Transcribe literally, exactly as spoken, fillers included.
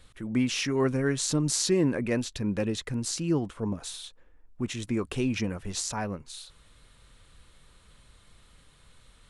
to be sure there is some sin against him that is concealed from us, which is the occasion of his silence.